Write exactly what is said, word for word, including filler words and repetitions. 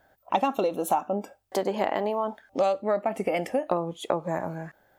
I can't believe this happened. Did he hit anyone? Well, we're about to get into it. Oh, okay, okay.